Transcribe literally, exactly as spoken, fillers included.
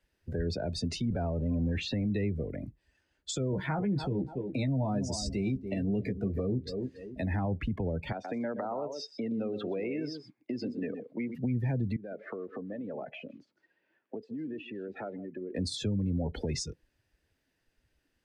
There's absentee balloting, and there's same-day voting. So having to analyze a state and look at the vote and how people are casting their ballots in those ways isn't new. We've, we've had to do that for, for many elections. What's new this year is having to do it in so many more places.